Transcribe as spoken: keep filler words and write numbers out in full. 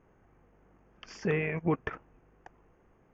Say wood.